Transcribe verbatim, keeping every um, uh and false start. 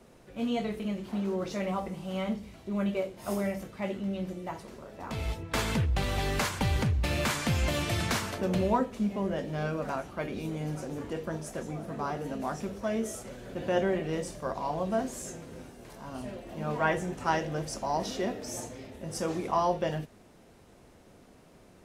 Any other thing in the community where we're starting to help in hand, we want to get awareness of credit unions, and that's what we're about. The more people that know about credit unions and the difference that we provide in the marketplace, the better it is for all of us. Um, you know, rising tide lifts all ships, and so we all benefit.